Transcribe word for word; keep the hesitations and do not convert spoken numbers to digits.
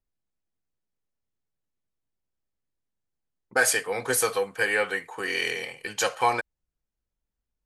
Beh sì, comunque è stato un periodo in cui il Giappone